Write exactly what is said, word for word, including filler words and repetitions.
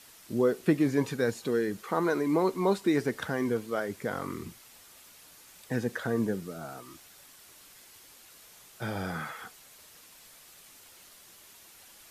what figures into that story prominently, mo mostly as a kind of like, um, as a kind of, um, uh,